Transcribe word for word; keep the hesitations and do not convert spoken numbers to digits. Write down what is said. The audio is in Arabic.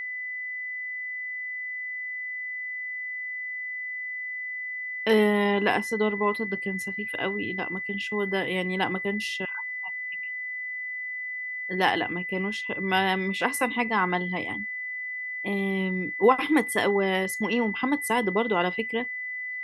أه لا، اسد واربع قطط ده كان سخيف قوي. لا ما كانش هو ده يعني، لا ما كانش. لا لا ما كانوش، ما مش احسن حاجة عملها يعني. أم، واحمد س... واسمه ايه، ومحمد سعد برضو على فكرة.